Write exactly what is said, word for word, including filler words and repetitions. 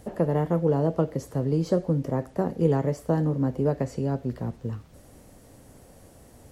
quedarà regulada pel que establix el contracte i la resta de normativa que siga aplicable.